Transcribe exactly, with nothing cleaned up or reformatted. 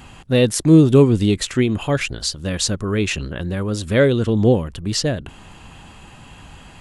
They had smoothed over the extreme harshness of their separation, and there was very little more to be said.